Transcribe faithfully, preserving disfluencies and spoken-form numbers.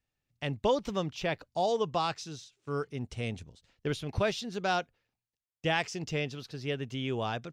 And both of them check all the boxes for intangibles. There were some questions about Dak's intangibles because he had the D U I, but